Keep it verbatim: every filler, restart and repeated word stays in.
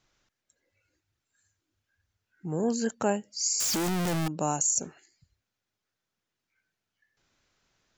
музыка с сильным басом